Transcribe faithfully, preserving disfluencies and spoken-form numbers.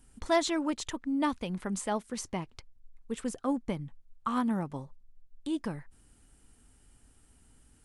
pleasure which took nothing from self-respect, which was open, honorable, eager.